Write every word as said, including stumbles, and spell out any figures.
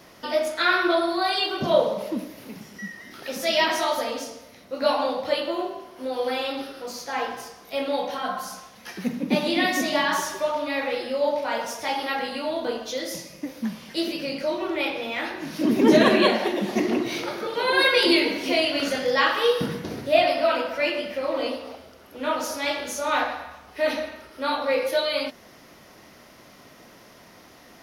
It's unbelievable. You see, us Aussies, we've got more people, more land, more states, and more pubs. And you don't see us flocking over your place, taking over your beaches. If you could call them that now, do you? Blimey, you Kiwis are lucky. You haven't got any creepy crawly. Not a snake in sight. Not reptilian.